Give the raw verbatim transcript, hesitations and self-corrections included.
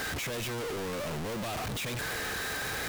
treasure or a robot Pachinko.